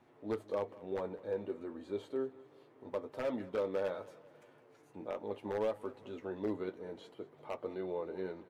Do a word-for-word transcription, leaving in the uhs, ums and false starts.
lift up one end of the resistor. And by the time you've done that, not much more effort to just remove it and st- pop a new one in.